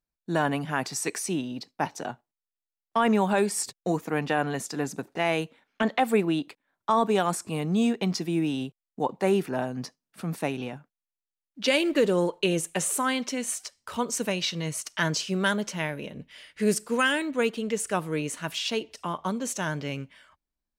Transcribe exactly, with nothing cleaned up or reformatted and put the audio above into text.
learning how to succeed better. I'm your host, author and journalist Elizabeth Day, and every week I'll be asking a new interviewee what they've learned from failure. Jane Goodall is a scientist, conservationist and humanitarian whose groundbreaking discoveries have shaped our understanding